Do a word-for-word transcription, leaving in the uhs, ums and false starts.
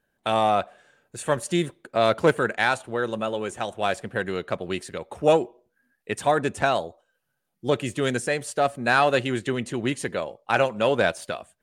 Uh, this is from Steve uh, Clifford, asked where LaMelo is health-wise compared to a couple weeks ago. Quote, it's hard to tell. Look, he's doing the same stuff now that he was doing two weeks ago. I don't know that stuff.